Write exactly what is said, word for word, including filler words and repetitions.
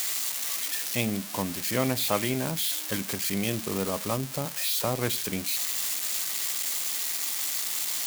En condiciones salinas, el crecimiento de la planta está restringido.